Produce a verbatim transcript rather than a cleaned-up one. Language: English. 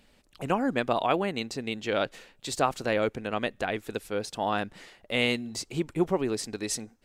And I remember I went into Ninja just after they opened, and I met Dave for the first time, and he, he'll probably listen to this and